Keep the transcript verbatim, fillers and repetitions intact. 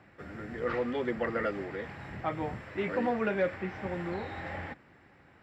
Le rondeau des Bords de la Dour. Ah bon? Et oui. Comment vous l'avez appris ce rondeau?